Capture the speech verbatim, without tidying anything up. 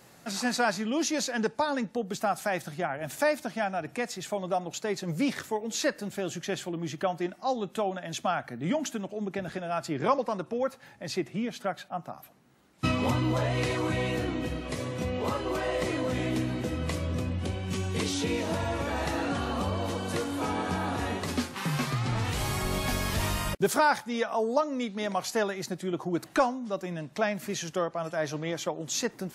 De sensatie Lucius en de Palingpop bestaat vijftig jaar. En vijftig jaar na de Cats is Volendam nog steeds een wieg voor ontzettend veel succesvolle muzikanten in alle tonen en smaken. De jongste nog onbekende generatie rammelt aan de poort en zit hier straks aan tafel. One way wind, one way wind. Is she her and I hope to find. De vraag die je al lang niet meer mag stellen is natuurlijk hoe het kan dat in een klein vissersdorp aan het IJsselmeer zo ontzettend